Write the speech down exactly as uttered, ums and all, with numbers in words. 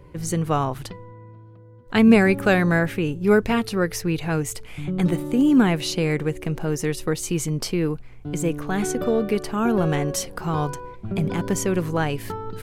lives involved. I'm Mary Claire Murphy, your Patchwork Suite host, and the theme I've shared with composers for Season two is a classical guitar lament called An Episode of Life